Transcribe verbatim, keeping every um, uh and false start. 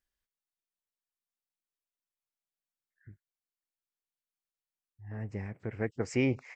Ah, ya, perfecto. Sí,